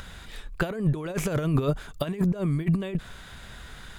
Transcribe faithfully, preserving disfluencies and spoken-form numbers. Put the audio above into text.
कारण डोळ्याचा रंग अनेकदा मिडनाईट